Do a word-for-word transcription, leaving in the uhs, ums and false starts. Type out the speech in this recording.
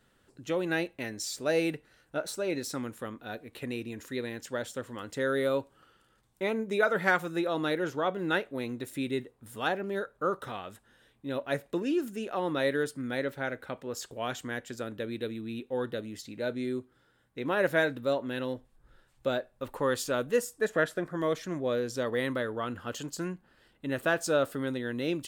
Joey Knight and Slade. Uh, Slade is someone from uh, a Canadian freelance wrestler from Ontario. And the other half of the All-Nighters, Robin Nightwing, defeated Vladimir Urkov. You know, I believe the All-Nighters might have had a couple of squash matches on W W E or W C W. They might have had a developmental. But, of course, uh, this, this wrestling promotion was uh, ran by Ron Hutchinson. And if that's a familiar name